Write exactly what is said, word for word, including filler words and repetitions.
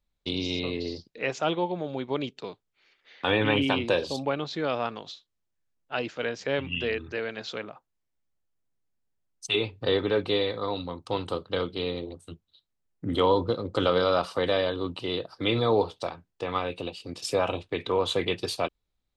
So- Y es algo como muy bonito a mí me y encanta son eso. buenos ciudadanos, a diferencia de, de- Y de Venezuela. sí, yo creo que es un buen punto. Creo que yo que que lo veo de afuera es algo que a mí me gusta, el tema de que la gente sea respetuosa y que te